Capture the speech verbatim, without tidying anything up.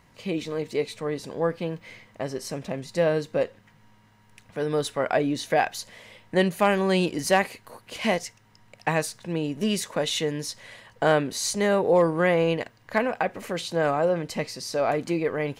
occasionally if the Xtorry isn't working, as it sometimes does, but for the most part I use Fraps. And then finally, Zach Quet asked me these questions. Um, snow or rain? Kind of, I prefer snow. I live in Texas, so I do get rain